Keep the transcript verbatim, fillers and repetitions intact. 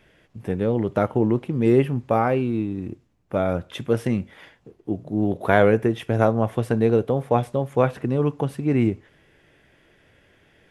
Entendeu? Lutar com o Luke mesmo, pai. Pra, tipo assim, o, o Kylo Ren ter despertado uma força negra tão forte, tão forte que nem o Luke conseguiria.